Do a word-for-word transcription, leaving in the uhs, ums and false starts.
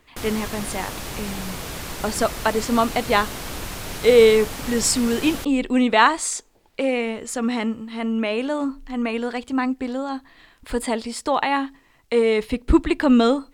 den her koncert. Øh, og så var det som om, at jeg øh, blev suget ind i et univers, øh, som han, han malede. Han malede rigtig mange billeder, fortalte historier, øh, fik publikum med.